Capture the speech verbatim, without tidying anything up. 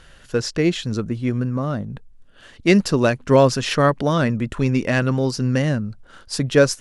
manifestations of the human mind. Intellect draws a sharp line between the animals and man, suggests